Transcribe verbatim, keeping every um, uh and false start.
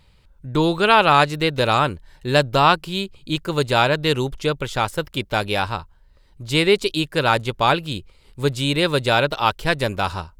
डोगरा राज दे दुरान, लद्दाख गी इक वज़ारत दे रूप च प्रशासत कीता गेआ हा, जेह्‌दे च इक राज्यपाल गी वज़ीर-ए-वज़ारत आखेआ जंदा हा।